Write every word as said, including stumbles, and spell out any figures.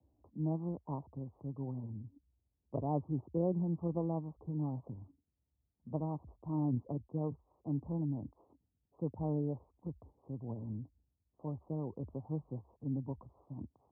never after Sir Gawain, but as he spared him for the love of King Arthur. But oft times at jousts and tournaments Sir Pelleas whipped Sir Gawain, for so it rehearseth in the Book of Sense.